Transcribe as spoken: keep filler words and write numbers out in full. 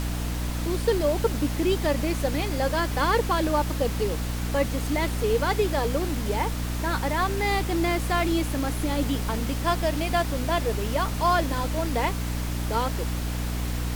तुस लोक बिक्करी करदे समें लगातार फालो अप करदे ओ, पर जिसलै सेवा दी गल्ल होंदी ऐ तां अरामै कन्नै साढ़ियें समस्याएं गी अनदिक्खा करने दा तुं'दा रवैया हौलनाक होंदा ऐ। गाह्क